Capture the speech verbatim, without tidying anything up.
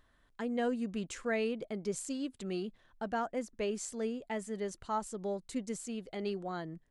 I know you betrayed and deceived me about as basely as it is possible to deceive anyone.